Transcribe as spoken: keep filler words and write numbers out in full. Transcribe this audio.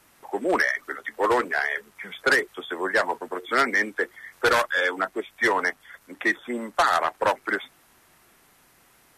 comune, quello di Bologna è più stretto se vogliamo proporzionalmente, però è una questione che si impara proprio